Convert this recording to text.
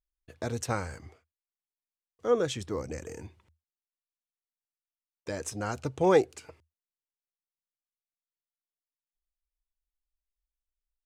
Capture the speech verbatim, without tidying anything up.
at a time. Unless you're throwing that in. That's not the point.